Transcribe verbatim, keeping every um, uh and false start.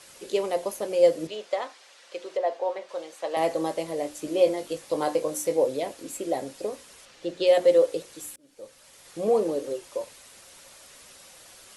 que es una cosa media durita, que tú te la comes con ensalada de tomates a la chilena, que es tomate con cebolla y cilantro, que queda pero exquisito, muy muy rico.